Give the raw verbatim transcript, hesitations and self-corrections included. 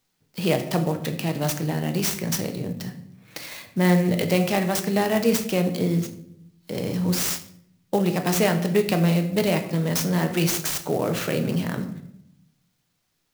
helt ta bort den kardiovaskulära risken, så är det ju inte. Men den kardiovaskulära risken i, eh, hos olika patienter brukar man ju beräkna med sån här risk score Framingham.